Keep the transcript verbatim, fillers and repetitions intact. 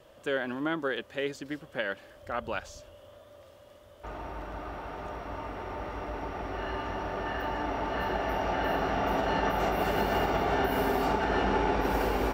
there, and remember, it pays to be prepared. God bless.